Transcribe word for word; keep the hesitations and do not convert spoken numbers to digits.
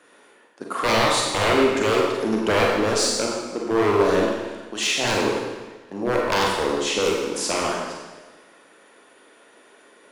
The cross, already draped in the darkness of the borderland, was shadowy and more awful in shape and size.